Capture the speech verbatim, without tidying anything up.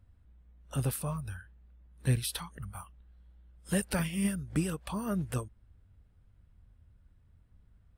of the Father that he's talking about. Let thy hand be upon the